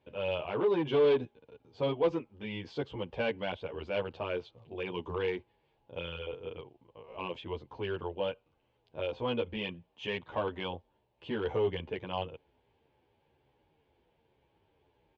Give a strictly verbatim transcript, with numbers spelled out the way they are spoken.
uh, I really enjoyed, so it wasn't the six-woman tag match that was advertised, Layla Gray. Uh, I don't know if she wasn't cleared or what. Uh, so it ended up being Jade Cargill, Kiera Hogan taking on